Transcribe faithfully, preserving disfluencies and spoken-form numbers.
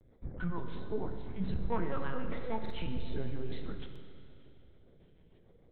Girls Sports in support of allowing sex change surgery.